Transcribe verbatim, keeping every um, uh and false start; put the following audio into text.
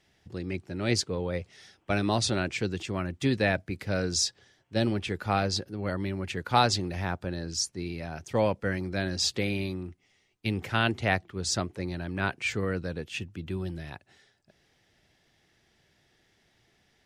make the noise go away. But I'm also not sure that you want to do that, because then what you're causing, I mean, what you're causing to happen is the uh, throw-up bearing then is staying in contact with something, and I'm not sure that it should be doing that.